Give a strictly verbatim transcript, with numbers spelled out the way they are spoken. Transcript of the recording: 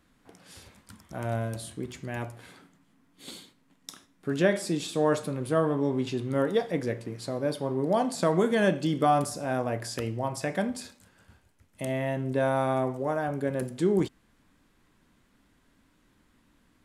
Uh, switch map projects each source to an observable which is mirror. Yeah, exactly. So that's what we want. So we're gonna debounce uh, like say one second. And uh, what I'm gonna do